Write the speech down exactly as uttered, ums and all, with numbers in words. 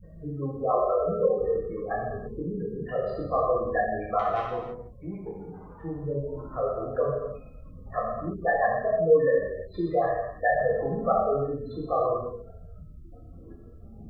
luôn luôn giao tới độ đều chịu ảnh hưởng chính từ những thời sinh hoạt của đại nghị và Nam Môn, chú cũng thương nhân thời thủ công, thậm chí đã đánh các nô lệ sư ra đã thờ cúng và ơn sư Phật.